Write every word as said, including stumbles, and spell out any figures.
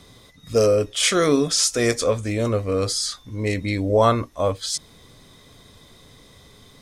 The true state of the universe may be one of